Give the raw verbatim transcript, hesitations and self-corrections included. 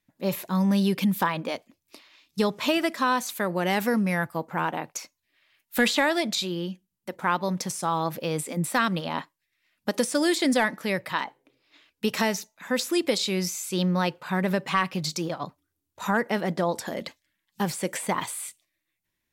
if only you can find it. You'll pay the cost for whatever miracle product. For Charlotte G., the problem to solve is insomnia. But the solutions aren't clear-cut because her sleep issues seem like part of a package deal, part of adulthood, of success.